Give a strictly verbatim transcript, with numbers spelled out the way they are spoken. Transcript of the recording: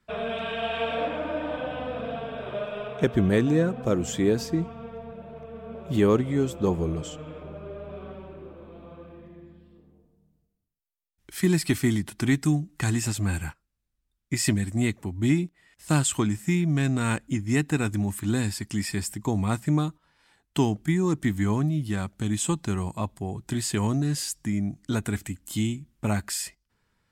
Επιμέλεια, παρουσίαση Γεώργιος Ντόβολος. Φίλες και φίλοι του Τρίτου, καλή σας μέρα. Η σημερινή εκπομπή θα ασχοληθεί με ένα ιδιαίτερα δημοφιλές εκκλησιαστικό μάθημα, το οποίο επιβιώνει για περισσότερο από τρεις αιώνες στην λατρευτική πράξη.